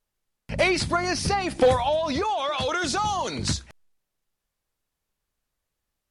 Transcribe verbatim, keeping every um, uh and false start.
A-Spray is safe for all your odor zones.